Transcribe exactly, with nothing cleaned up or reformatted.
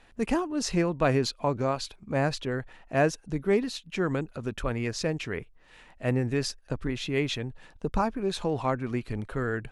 The Count was hailed by his august master as the greatest German of the twentieth century, and in this appreciation the populace wholeheartedly concurred.